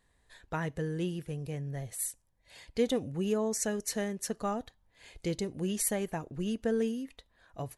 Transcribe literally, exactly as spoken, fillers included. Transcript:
by believing in this. Didn't we also turn to God? Didn't we say that we believed? Of